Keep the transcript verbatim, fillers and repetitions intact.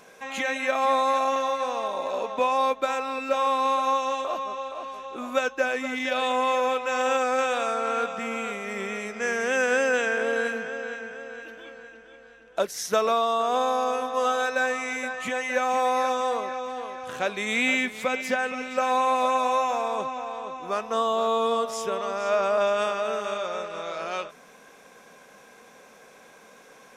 که یا باب الله و دیان دینه السلام علیک یا خلیفة الله و ناصر